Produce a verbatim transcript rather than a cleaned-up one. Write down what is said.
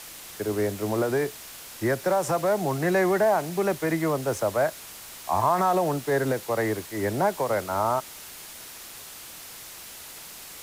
கிருபை என்றும் உள்ளது. எத்ரா சபை முன்னிலை விட அன்புல பெருகி வந்த சபை. ஆனாலும் உன் பேரில் குறை இருக்கு. என்ன குறைனா